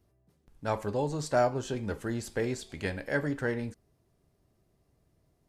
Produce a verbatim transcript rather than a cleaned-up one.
Now for those establishing the free space, begin every trading